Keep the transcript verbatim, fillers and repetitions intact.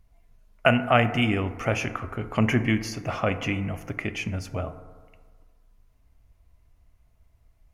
An ideal pressure cooker contributes to the hygiene of the kitchen as well.